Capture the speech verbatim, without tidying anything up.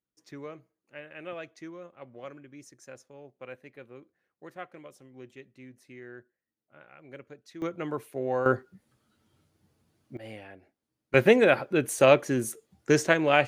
Tua. And, and I like Tua. I want him to be successful, but I think of the, we're talking about some legit dudes here. Uh, I'm going to put Tua at number four. Man, the thing that that sucks is this time last